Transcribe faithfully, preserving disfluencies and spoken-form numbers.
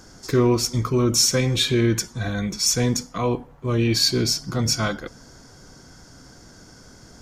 Schools include Saint Jude and Saint Aloysius Gonzaga.